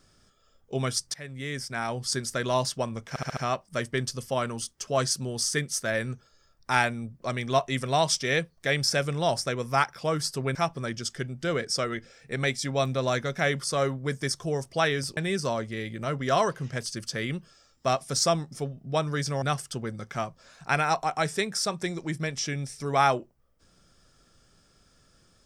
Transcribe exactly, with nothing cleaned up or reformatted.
almost ten years now since they last won the cup. They've been to the finals twice more since then. And, I mean, even last year, game seven lost. They were that close to win cup and they just couldn't do it. So it makes you wonder, like, okay, so with this core of players, and is our year, you know, we are a competitive team, but for some, for one reason or enough to win the cup. And I, I think something that we've mentioned throughout